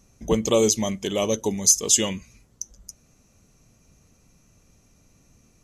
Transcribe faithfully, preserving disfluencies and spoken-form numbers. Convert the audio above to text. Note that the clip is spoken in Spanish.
Se encuentra desmantelada como estación.